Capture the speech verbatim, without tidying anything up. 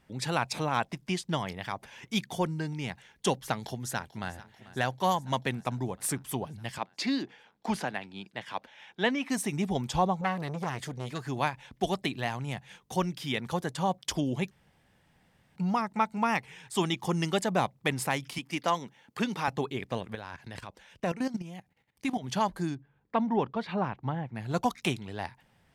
ฉลาดฉลาดติดๆหน่อยนะครับอีกคนนึงเนี่ยจบสังคมศาสตร์มาแล้วก็มาเป็นตำรวจสืบสวนนะครับชื่อคุซานางินะครับและนี่คือสิ่งที่ผมชอบมากๆในนิยายชุดนี้ก็คือว่าปกติแล้วเนี่ยคนเขียนเขาจะชอบชูให้มากมากมากส่วนอีกคนนึงก็จะแบบเป็นไซด์คิกที่ต้องพึ่งพาตัวเอกตลอดเวลานะครับแต่เรื่องนี้ที่ผมชอบคือตำรวจก็ฉลาดมากนะแล้วก็เก่งเลยแหละ